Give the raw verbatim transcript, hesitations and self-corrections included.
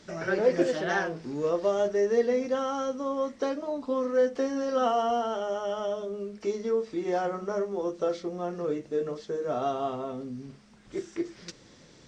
O abade de Leirado ten un correte de lán que lle fiaron as mozas unha noite no serán.